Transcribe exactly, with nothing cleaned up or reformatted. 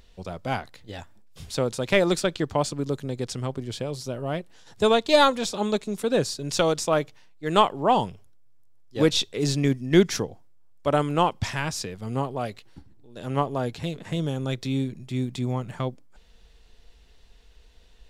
hold that back. Yeah. So it's like, hey, it looks like you're possibly looking to get some help with your sales. Is that right? They're like, yeah, I'm just, I'm looking for this. And so it's like, you're not wrong, yep. which is new, neutral, but I'm not passive. I'm not like, I'm not like, hey, hey man, like, do you, do you, do you want help